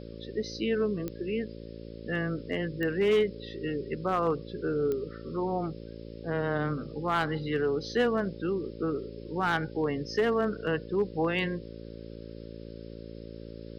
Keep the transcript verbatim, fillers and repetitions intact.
So the serum increase um, at the rate uh, about uh, from um, one hundred seven to uh, one point seven uh, to